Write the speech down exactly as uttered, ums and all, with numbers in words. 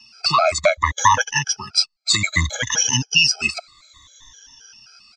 Supplies backed by product experts, so you can quickly and easily find